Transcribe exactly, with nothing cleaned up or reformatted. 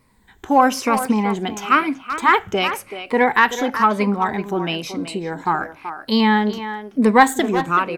Poor stress, Poor stress management, management ta- tactics, tactics that are actually that are causing actually more causing inflammation, inflammation to your heart, to your heart. And, and the rest the of your rest body.